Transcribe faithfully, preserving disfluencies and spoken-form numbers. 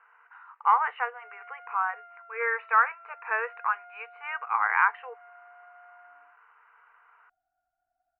All at Struggling Beautifully Pod. We're starting to post on YouTube our actual